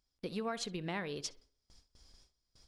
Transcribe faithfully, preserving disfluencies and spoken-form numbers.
that you are to be married.